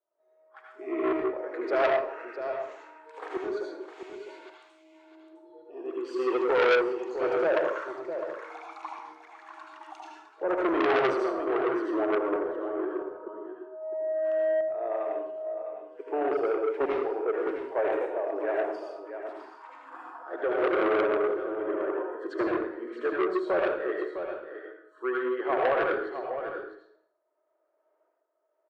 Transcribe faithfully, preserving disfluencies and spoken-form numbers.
And comes out, comes out. Listen. And then you see the chord, so it's better, it's better. Water coming out is coming out is wonderful. Um, the pool's a twenty-four footer, quite a thousand gallons. I don't know if it's going to use difference, but free hot water is hot water.